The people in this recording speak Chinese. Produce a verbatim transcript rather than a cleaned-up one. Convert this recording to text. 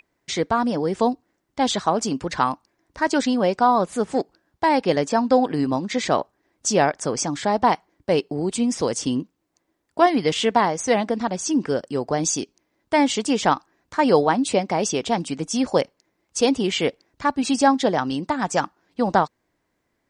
是八面威风，但是好景不长，他就是因为高傲自负，败给了江东吕蒙之手，继而走向衰败，被吴军所擒。关羽的失败虽然跟他的性格有关系，但实际上他有完全改写战局的机会，前提是他必须将这两名大将用到